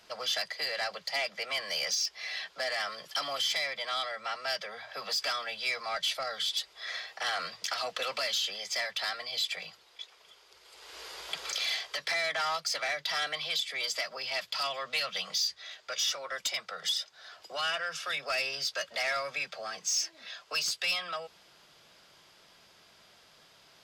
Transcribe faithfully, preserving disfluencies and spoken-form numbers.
I wish I could. I would tag them in this. But um, I'm going to share it in honor of my mother, who was gone a year March first. Um, I hope it'll bless you. It's our time in history. The paradox of our time in history is that we have taller buildings, but shorter tempers. Wider freeways, but narrow viewpoints. We spend more